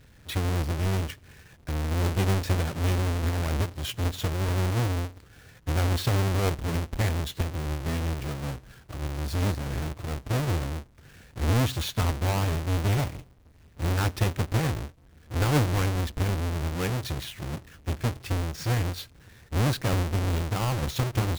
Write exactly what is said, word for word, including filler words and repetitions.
two years of age, and we'll get into that later. You know, I hit the streets of Waterloo, and I was selling road putting parents taking advantage of a, of a disease that I had called polio. And we used to stop by every day and not take a pen. And I was buying these pens on Ramsey Street for fifteen cents, and this guy would give me a dollar. Sometimes